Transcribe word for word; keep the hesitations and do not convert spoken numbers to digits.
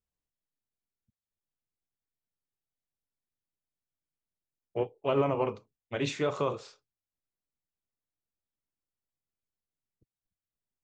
و- ولا انا برضه ماليش فيها خالص.